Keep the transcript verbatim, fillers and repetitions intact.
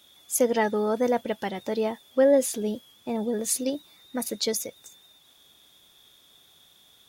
Se graduó de la Preparatoria Wellesley en Wellesley, Massachusetts.